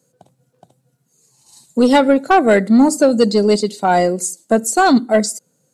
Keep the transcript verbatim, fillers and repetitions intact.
We have recovered most of the deleted files, but some are still